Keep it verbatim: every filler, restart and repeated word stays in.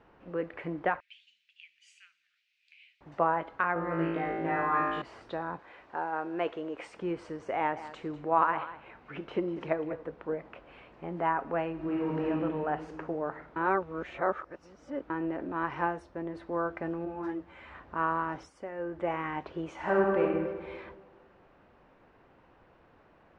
would conduct heat in summer. But I really don't know. I'm just uh, uh, making excuses as to why we didn't go with the brick. And that way we will be a little less poor. I wish I could sit on that my husband is working on uh, so that he's hoping